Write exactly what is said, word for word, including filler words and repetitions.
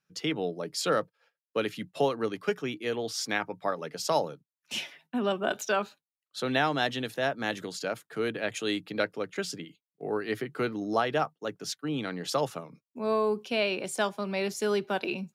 table like syrup. But if you pull it really quickly, it'll snap apart like a solid. I love that stuff. So now imagine if that magical stuff could actually conduct electricity, or if it could light up like the screen on your cell phone. Okay, a cell phone made of silly putty.